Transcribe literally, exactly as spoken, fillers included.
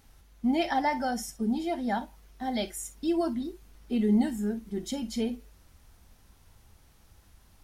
Né à Lagos au Nigeria, Alex Iwobi est le neveu de Jay Jay.